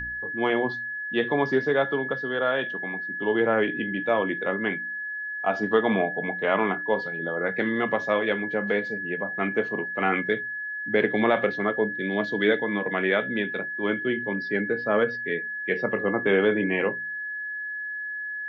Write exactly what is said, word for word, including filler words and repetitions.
nuevos, y es como si ese gasto nunca se hubiera hecho, como si tú lo hubieras invitado literalmente. Así fue como, como quedaron las cosas, y la verdad es que a mí me ha pasado ya muchas veces y es bastante frustrante ver cómo la persona continúa su vida con normalidad mientras tú en tu inconsciente sabes que, que esa persona te debe dinero